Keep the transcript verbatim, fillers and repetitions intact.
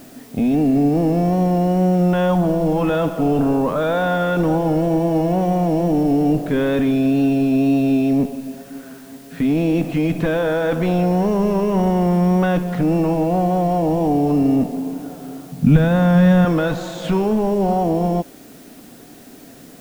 إنه لقرآن كريم في كتاب مكنون لا يمسه